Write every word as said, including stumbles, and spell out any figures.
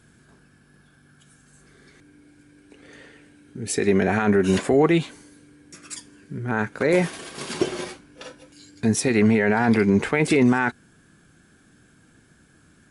We set him at one hundred forty, mark there, and set him here at one hundred twenty and mark